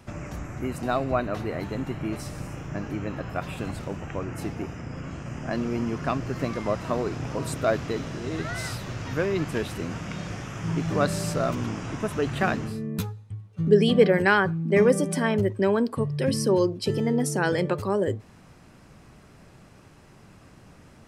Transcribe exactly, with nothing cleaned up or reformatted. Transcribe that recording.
It is now one of the identities and even attractions of Bacolod City. And when you come to think about how it all started, it's very interesting. It was, um, it was by chance. Believe it or not, there was a time that no one cooked or sold chicken and asal in Bacolod.